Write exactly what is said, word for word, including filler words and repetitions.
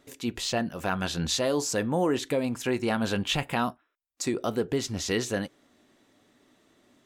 fifty percent of Amazon sales, so more is going through the Amazon checkout to other businesses than